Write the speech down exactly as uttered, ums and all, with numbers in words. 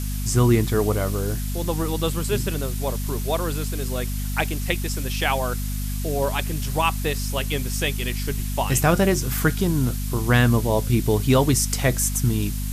zillionth or whatever. Well, the, well, there's resistant and there's waterproof. Water resistant is like, I can take this in the shower, or I can drop this like in the sink and it should be fine. Is that what that is? Freaking Rem of all people. He always texts me